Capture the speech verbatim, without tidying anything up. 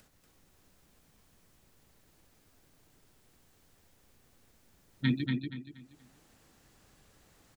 हम्म,